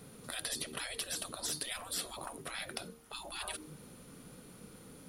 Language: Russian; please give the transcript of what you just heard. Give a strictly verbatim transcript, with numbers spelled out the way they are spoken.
Городские правительства концентрируются вокруг проекта Албания.